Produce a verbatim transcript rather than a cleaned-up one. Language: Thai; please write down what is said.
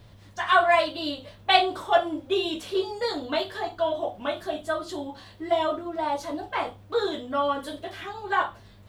จะเอาอะไรดีเป็นคนดีที่หนึ่งไม่เคยโกหกไม่เคยเจ้าชู้แล้วดูแลฉันตั้งแต่ตื่นนอนจนกระทั่งหลับ